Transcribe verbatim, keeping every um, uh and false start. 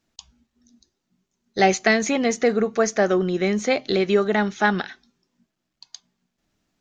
La estancia en este grupo estadounidense le dio gran fama.